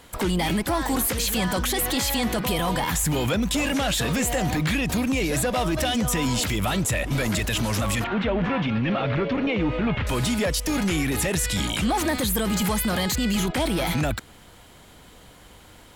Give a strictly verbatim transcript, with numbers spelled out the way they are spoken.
Kulinarny konkurs Świętokrzyskie Święto Pieroga. Słowem kiermasze, występy, gry, turnieje, zabawy, tańce i śpiewańce. Będzie też można wziąć udział w rodzinnym agroturnieju lub podziwiać turniej rycerski. Można też zrobić własnoręcznie biżuterię. Na